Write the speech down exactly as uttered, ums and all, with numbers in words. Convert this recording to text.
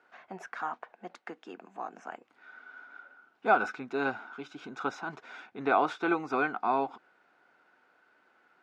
ins Grab mitgegeben worden sein. Ja, das klingt äh, richtig interessant. In der Ausstellung sollen auch